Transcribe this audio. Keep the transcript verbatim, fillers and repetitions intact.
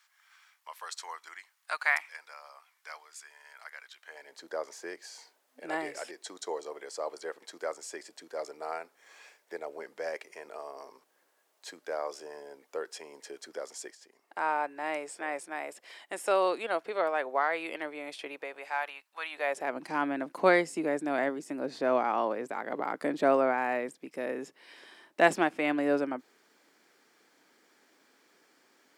my first tour of duty. Okay. And uh, that was in, I got to Japan in two thousand six. And nice. I did, I did two tours over there. So I was there from two thousand six to two thousand nine. Then I went back in um, two thousand thirteen to two thousand sixteen. Ah, nice, nice, nice. And so, you know, people are like, why are you interviewing Streety Baby? How do you, what do you guys have in common? Of course, you guys know every single show I always talk about Controllerized because that's my family. Those are my